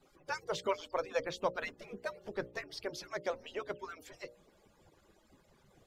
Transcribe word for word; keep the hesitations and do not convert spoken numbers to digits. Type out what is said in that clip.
tantes coses per dir d'aquesta òpera i tinc tan poquet temps que em sembla que el millor que podem fer